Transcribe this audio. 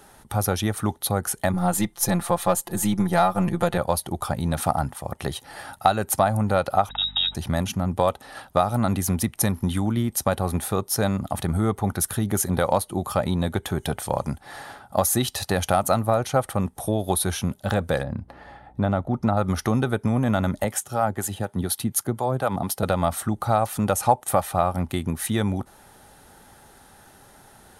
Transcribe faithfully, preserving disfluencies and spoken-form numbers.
Passagierflugzeugs M H siebzehn vor fast sieben Jahren über der Ostukraine verantwortlich. Alle zweihundertachtundachtzig Menschen an Bord waren an diesem siebzehnten Juli zweitausendvierzehn auf dem Höhepunkt des Krieges in der Ostukraine getötet worden. Aus Sicht der Staatsanwaltschaft von prorussischen Rebellen. In einer guten halben Stunde wird nun in einem extra gesicherten Justizgebäude am Amsterdamer Flughafen das Hauptverfahren gegen vier Mut